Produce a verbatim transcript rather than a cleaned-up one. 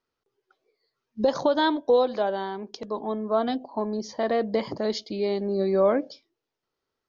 به خودم قول دادم که به عنوان کمیسر بهداشتی نیویورک